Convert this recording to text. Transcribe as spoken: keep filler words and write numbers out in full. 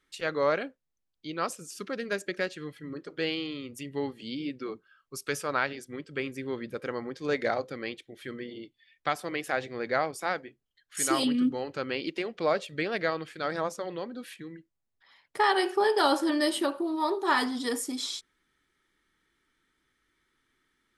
Assisti agora. E, nossa, super dentro da expectativa. Um filme muito bem desenvolvido. Os personagens muito bem desenvolvidos. A trama muito legal também. Tipo, um filme passa uma mensagem legal, sabe? O final muito Sim. bom também. E tem um plot bem legal no final em relação ao nome do filme. Cara, que legal. Você me deixou com vontade de assistir.